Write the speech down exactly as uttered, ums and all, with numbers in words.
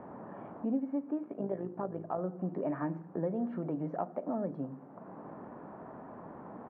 Universities in the Republic are looking to enhance learning through the use of technology.